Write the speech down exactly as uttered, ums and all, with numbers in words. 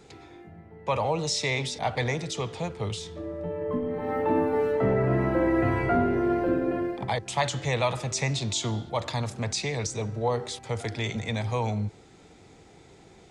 But all the shapes are related to a purpose. I try to pay a lot of attention to what kind of materials that works perfectly in, in a home.